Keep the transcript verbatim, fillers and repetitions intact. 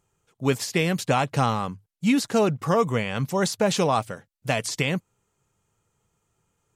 with Stamps dot com. Use code PROGRAM for a special offer. That's Stamp.